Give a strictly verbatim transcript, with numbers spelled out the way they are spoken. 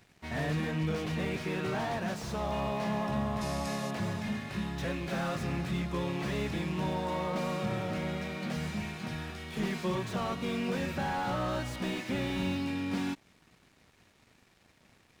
and in the naked light I saw ten thousand people, maybe more. People talking without speaking.